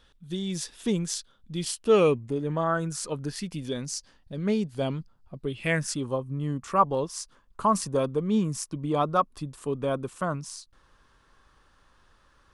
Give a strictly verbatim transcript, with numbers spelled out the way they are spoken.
These things disturbed the minds of the citizens and made them, apprehensive of new troubles, consider the means to be adopted for their defense.